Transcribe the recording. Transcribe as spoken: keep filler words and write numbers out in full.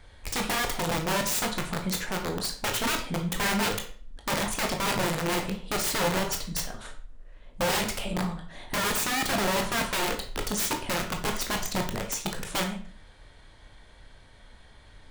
Tadpole learned subtle from his travels, which led him into a wood, and as he devoured away, he soon lost himself. Night came on, and he seemed to no other thought but to seek out the best resting place he could find.